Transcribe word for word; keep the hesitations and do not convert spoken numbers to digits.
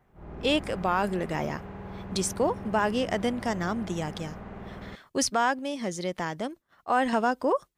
ایک باغ لگایا جس کو باغ عدن کا نام دیا گیا۔ اس باغ میں حضرت آدم اور حوا کو